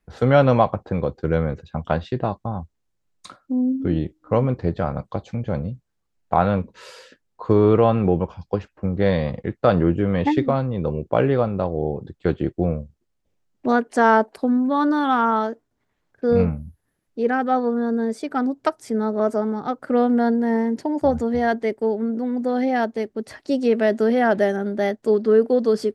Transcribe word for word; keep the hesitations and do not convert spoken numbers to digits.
수면 음악 같은 거 들으면서 잠깐 쉬다가 또 이, 음, 그러면 되지 않을까, 충전이? 나는 그런 몸을 갖고 싶은 게 일단 요즘에 응. 시간이 너무 빨리 간다고 느껴지고, 맞아. 돈 버느라 그 음, 일하다 보면은 시간 후딱 지나가잖아. 아, 그러면은 청소도 맞아. 해야 되고, 운동도 해야 되고, 자기 개발도 해야 되는데, 또 놀고도 싶고,